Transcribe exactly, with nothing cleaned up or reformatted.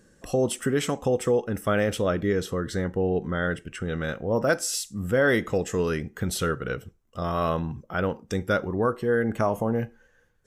holds traditional cultural and financial ideas, for example, marriage between a man. Well, that's very culturally conservative. Um, I don't think that would work here in California.